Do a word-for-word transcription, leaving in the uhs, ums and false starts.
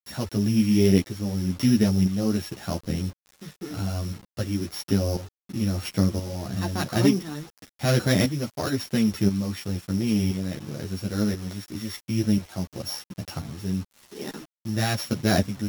helped alleviate it, because when we do them, we notice it helping. Mm-hmm. Um, but he would still, you know, struggle. And How about I think time? How to cry. I think the hardest thing to emotionally for me, and I, as I said earlier, was just, was just feeling helpless at times, and yeah. that's the, that I think